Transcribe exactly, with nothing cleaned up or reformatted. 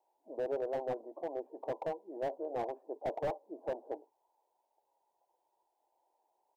bere belaunaldiko Mexikoko idazle nagusietakoa izan zen.